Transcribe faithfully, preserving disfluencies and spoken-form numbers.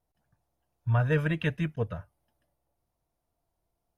Μα δε βρήκε τίποτα.